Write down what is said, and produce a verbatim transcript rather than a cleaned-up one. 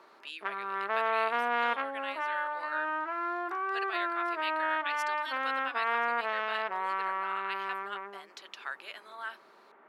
be regularly, whether you use a pill organizer or put it by your coffee maker. I still plan to put them by my coffee maker, but believe it or not, I have not been to Target in the last